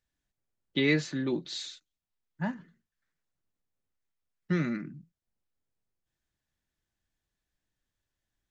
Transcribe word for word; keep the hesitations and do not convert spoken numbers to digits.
¿Qué es Lutz? ¿Ah? Hmm,